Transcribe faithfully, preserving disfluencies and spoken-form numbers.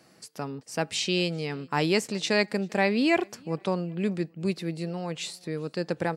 с общением. А если человек интроверт, вот он любит быть в одиночестве, вот это прям